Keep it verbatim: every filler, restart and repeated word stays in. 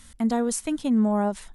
And I was thinking more of